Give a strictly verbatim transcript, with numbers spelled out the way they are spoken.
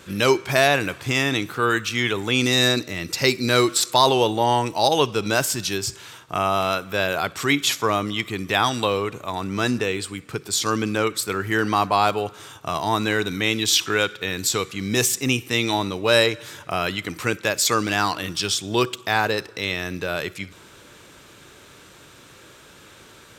notepad and a pen, encourage you to lean in and take notes, follow along. All of the messages uh, that I preach from, you can download on Mondays. We put the sermon notes that are here in my Bible uh, on there, the manuscript. And so if you miss anything on the way, uh, you can print that sermon out and just look at it. And uh, if you